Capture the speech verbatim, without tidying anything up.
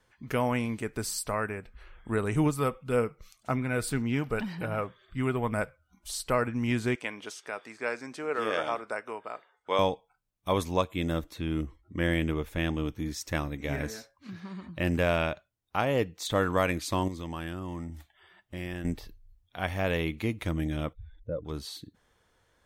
going and get this started, really? Who was the, the I'm going to assume you, but uh, you were the one that started music and just got these guys into it, or yeah. how did that go about? Well, I was lucky enough to marry into a family with these talented guys. Yeah, yeah. And uh, I had started writing songs on my own, and I had a gig coming up that was